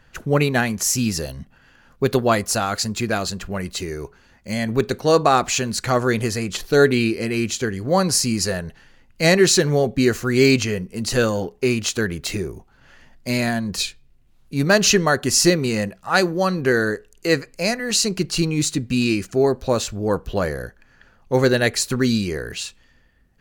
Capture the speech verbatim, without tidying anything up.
twenty-ninth season with the White Sox in two thousand twenty-two. And with the club options covering his age thirty and age thirty-one season, Anderson won't be a free agent until age thirty-two. And you mentioned Marcus Semien. I wonder if Anderson continues to be a four plus WAR player over the next three years,